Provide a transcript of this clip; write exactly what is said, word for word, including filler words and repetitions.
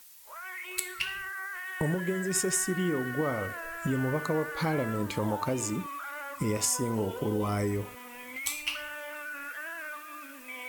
Omugenzi Cecilia Ogwal ye mubaka wa Paalamenti omukazi eyasinga okulwayo.